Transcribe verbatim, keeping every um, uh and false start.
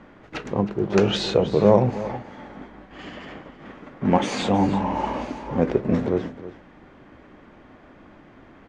Компьютер собрал. Масон. Этот не